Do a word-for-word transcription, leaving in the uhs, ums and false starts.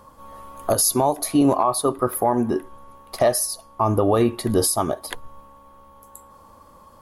A small team also performed tests on the way to the summit.